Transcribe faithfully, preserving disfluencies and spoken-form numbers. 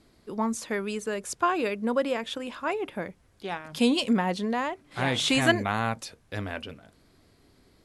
Once her visa expired, nobody actually hired her. Yeah. Can you imagine that? I She's cannot an... imagine that.